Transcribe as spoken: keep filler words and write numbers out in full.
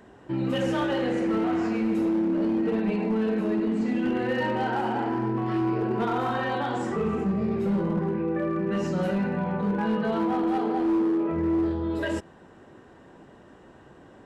Bésame despacito, entre mi cuerpo y tu silueta, y el mar más profundo, besaré con tu verdad.